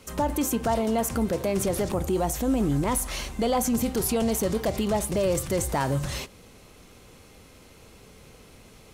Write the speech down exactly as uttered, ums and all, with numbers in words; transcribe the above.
participar en las competencias deportivas femeninas de las instituciones educativas de este estado.